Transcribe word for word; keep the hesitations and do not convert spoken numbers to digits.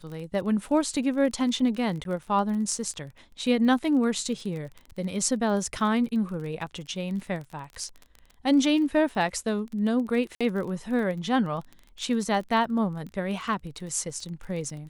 that when forced to give her attention again to her father and sister, she had nothing worse to hear than Isabella's kind inquiry after Jane Fairfax. And Jane Fairfax, though no great favourite with her in general, she was at that moment very happy to assist in praising.